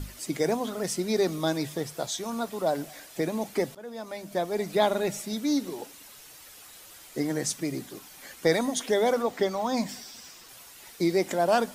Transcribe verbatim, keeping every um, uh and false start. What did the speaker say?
Si queremos recibir en manifestación natural, tenemos que previamente haber ya recibido en el Espíritu. Tenemos que ver lo que no es y declarar